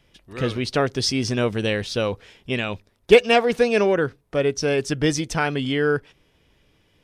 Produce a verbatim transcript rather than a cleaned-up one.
because really? we start the season over there. So, you know, getting everything in order, but it's a, it's a busy time of year.